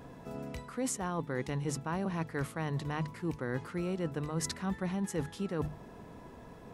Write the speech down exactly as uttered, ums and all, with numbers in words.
Chris Albert and his biohacker friend Matt Cooper created the most comprehensive keto